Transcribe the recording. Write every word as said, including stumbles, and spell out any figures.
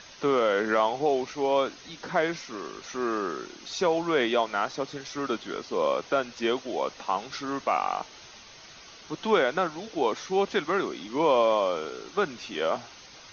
对，然后说一开始是萧睿要拿萧琴师的角色，但结果唐诗把不对。那如果说这里边有一个问题啊。